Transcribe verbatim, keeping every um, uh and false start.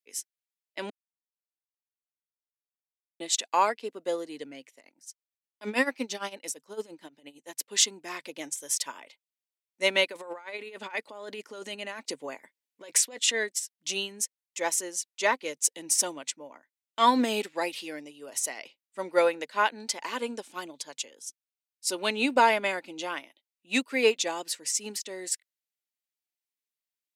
and to our capability to make things. American Giant is a clothing company that's pushing back against this tide. They make a variety of high-quality clothing and activewear, like sweatshirts, jeans, dresses, jackets, and so much more. All made right here in the U S A, from growing the cotton to adding the final touches. So when you buy American Giant, you create jobs for seamsters,